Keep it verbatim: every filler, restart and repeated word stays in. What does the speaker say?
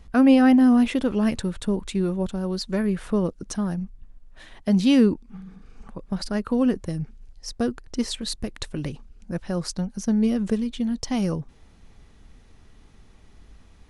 Oh me, I know, I should have liked to have talked to you of what I was very full at the time. And you, what must I call it then, spoke disrespectfully of Helston as a mere village in a tale.